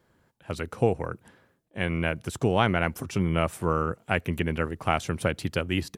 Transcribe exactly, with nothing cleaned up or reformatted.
has a cohort. And at the school I'm at, I'm fortunate enough where I can get into every classroom, so I teach at least